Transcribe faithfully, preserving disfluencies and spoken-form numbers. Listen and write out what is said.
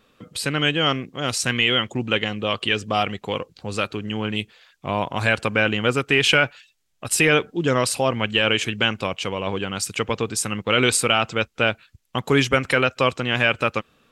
Szerintem egy olyan, olyan személy, olyan klublegenda, aki ezt bármikor hozzá tud nyúlni a, a Hertha Berlin vezetése. A cél ugyanaz harmadjára is, hogy bent tartsa valahogyan ezt a csapatot, hiszen amikor először átvette, akkor is bent kellett tartani a Herthát,